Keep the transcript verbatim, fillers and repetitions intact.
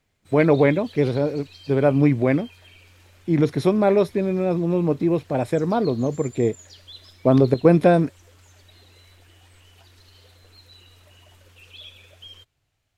bueno, bueno, que es de verdad muy bueno, y los que son malos tienen unos, unos motivos para ser malos, ¿no? Porque cuando te cuentan